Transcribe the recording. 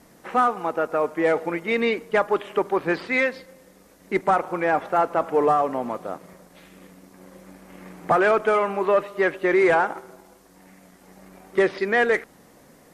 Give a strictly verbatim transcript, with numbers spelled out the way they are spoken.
θαύματα τα οποία έχουν γίνει και από τις τοποθεσίες υπάρχουν αυτά τα πολλά ονόματα. Παλαιότερον μου δόθηκε ευκαιρία και συνέλεξα